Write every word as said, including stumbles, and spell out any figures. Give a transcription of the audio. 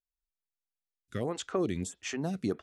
Garland's coatings should not be applied